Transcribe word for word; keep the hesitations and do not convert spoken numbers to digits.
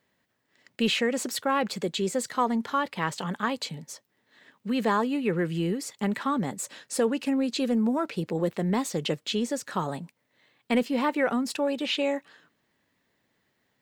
Be sure to subscribe to the Jesus Calling podcast on iTunes. We value your reviews and comments so we can reach even more people with the message of Jesus Calling. And if you have your own story to share,